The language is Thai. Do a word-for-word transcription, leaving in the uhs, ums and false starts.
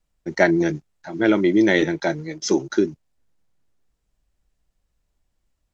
ทางการเงินทำให้เรามีวินัยทางการเงินสูงขึ้น